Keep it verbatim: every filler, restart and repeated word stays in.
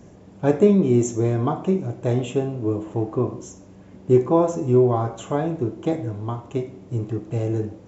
I think is where market attention will focus because you are trying to get the market into balance